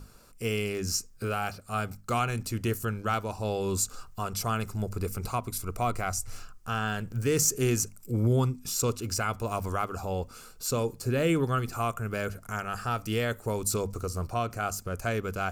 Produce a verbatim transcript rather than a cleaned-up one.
is that I've gone into different rabbit holes on trying to come up with different topics for the podcast, and this is one such example of a rabbit hole. So today we're going to be talking about, and I have the air quotes up because I'm on podcast, but I'll tell you about that,